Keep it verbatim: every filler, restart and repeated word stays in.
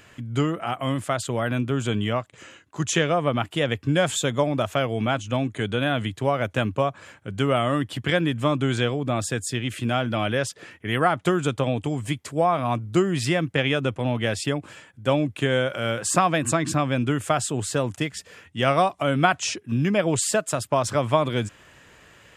deux à un face aux Islanders de New York. Kucherov a marqué avec neuf secondes à faire au match, donc donner la victoire à Tampa deux à un, qui prennent les devants deux zéro dans cette série finale dans l'Est. Et les Raptors de Toronto, victoire en deuxième période de prolongation, donc euh, cent vingt-cinq à cent vingt-deux face aux Celtics. Il y aura un match numéro sept, ça se passera vendredi.